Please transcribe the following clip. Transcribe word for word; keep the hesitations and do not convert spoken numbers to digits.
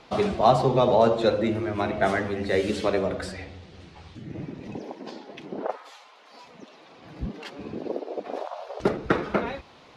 Bill pass होगा, बहुत जल्दी हमें हमारी पेमेंट मिल जाएगी इस वाले वर्क से।